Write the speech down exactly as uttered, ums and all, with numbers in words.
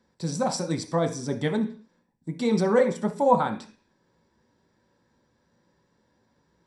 'Tis thus that these prizes are given. The game's arranged beforehand.